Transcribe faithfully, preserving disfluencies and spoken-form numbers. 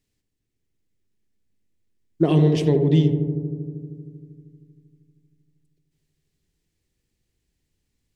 لا هم مش موجودين.